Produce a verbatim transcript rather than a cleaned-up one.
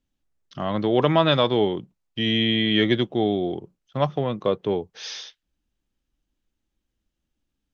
아, 근데 오랜만에 나도 이 얘기 듣고 생각해보니까 또